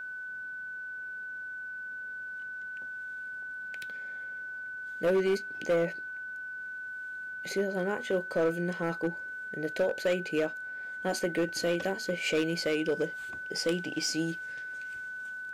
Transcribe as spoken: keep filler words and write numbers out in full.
Now these, the, see there's an actual curve in the hackle in the top side here. That's the good side, that's the shiny side, or the, the side that you see.